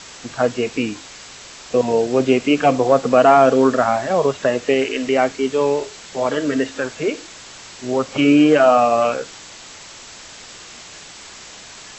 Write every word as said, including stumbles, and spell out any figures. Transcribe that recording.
था जेपी, तो वो जेपी का बहुत बड़ा रोल रहा है। और उस टाइम पे इंडिया की जो फॉरेन मिनिस्टर थी वो थी